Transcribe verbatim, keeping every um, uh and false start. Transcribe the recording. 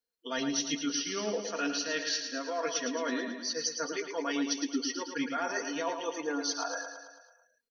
La Institució Francesc de Borja Moll s'establí com a institució privada i autofinançada.